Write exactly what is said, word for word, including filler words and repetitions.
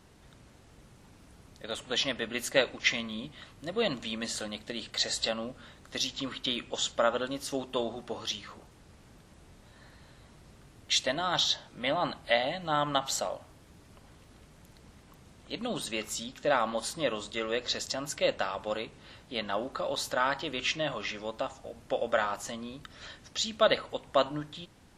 Je to skutečně biblické učení, nebo jen výmysl některých křesťanů, kteří tím chtějí ospravedlnit svou touhu po hříchu? Čtenář Milan E. nám napsal: jednou z věcí, která mocně rozděluje křesťanské tábory, je nauka o ztrátě věčného života po obrácení v případech odpadnutí